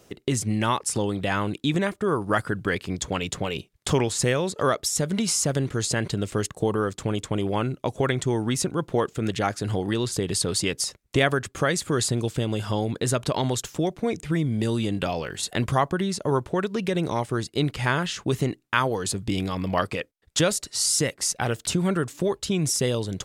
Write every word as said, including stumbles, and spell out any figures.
It is not slowing down even after a record-breaking twenty twenty. Total sales are up seventy-seven percent in the first quarter of twenty twenty-one, according to a recent report from the Jackson Hole Real Estate Associates. The average price for a single-family home is up to almost four point three million dollars, and properties are reportedly getting offers in cash within hours of being on the market. Just six out of two hundred fourteen sales in